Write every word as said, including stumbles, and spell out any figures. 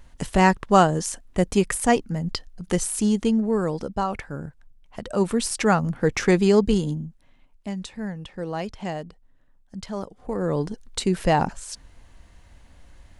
The fact was that the excitement of the seething world about her had overstrung her trivial being and turned her light head until it whirled too fast.